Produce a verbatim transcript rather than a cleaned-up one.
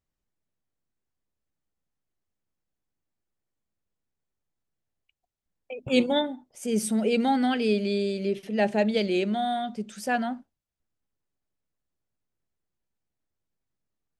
Aimant, c'est son aimant, non? Les, les, les- la famille, elle est aimante et tout ça, non?